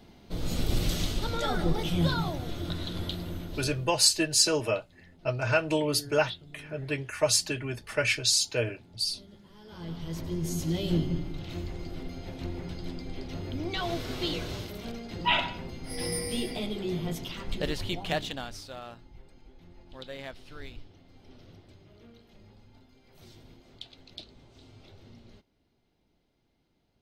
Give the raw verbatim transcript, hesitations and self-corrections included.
Double kill. Was embossed in silver, and the handle was black and encrusted with precious stones. An ally has been slain. No fear. The enemy has captured. They just keep one. catching us, uh, where they have three.